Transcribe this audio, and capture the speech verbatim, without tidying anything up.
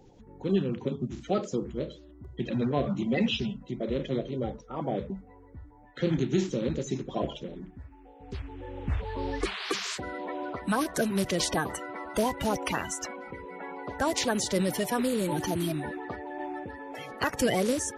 Kundinnen und Kunden bevorzugt wird. Mit anderen Worten, die Menschen, die bei dem Drogeriemarkt arbeiten, können gewiss sein, dass sie gebraucht werden. Markt und Mittelstand, der Podcast. Deutschlands Stimme für Familienunternehmen. Aktuelles,